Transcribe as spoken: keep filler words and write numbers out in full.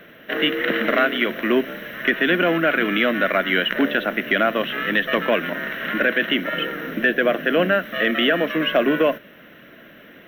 Radio Club, que celebra una reunión de radioescuchas aficionados en Estocolmo. Repetimos, desde Barcelona enviamos un saludo